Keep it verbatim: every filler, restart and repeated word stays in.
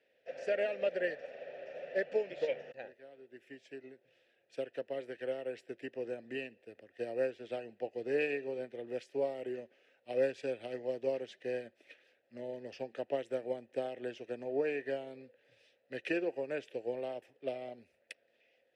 Real Madrid e punto. Es difícil ser capaz de crear este tipo de ambiente, porque a veces hay un poco de ego dentro del vestuario, a veces hay jugadores que no, no son capaces de aguantarles o que no juegan. Me quedo con esto, con la, la,